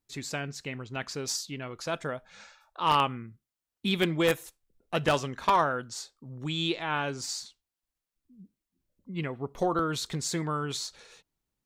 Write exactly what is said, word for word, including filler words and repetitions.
Two Cents, Gamers Nexus, you know, et cetera. Um, even with a dozen cards, we as, you know, reporters, consumers,